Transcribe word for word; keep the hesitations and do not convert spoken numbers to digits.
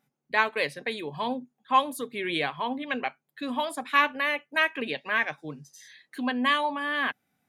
ดาวเกรดฉันไปอยู่ห้องห้อง superior ห้องที่มันแบบคือห้องสภาพน่าน่าเกลียดมากอะคุณคือมันเน่ามาก